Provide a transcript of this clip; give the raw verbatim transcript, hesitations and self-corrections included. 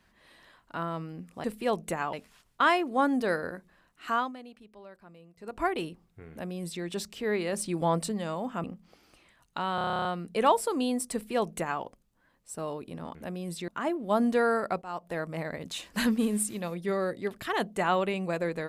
Um, like to feel doubt. Like, I wonder how many people are coming to the party. Hmm. That means you're just curious. You want to know how many. Um, it also means to feel doubt. So, you know, that means you're, I wonder about their marriage. That means, you know, you're you're kind of doubting whether they're